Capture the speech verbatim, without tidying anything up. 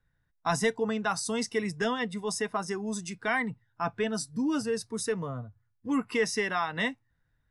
As recomendações que eles dão é de você fazer uso de carne apenas duas vezes por semana. Por que será, né?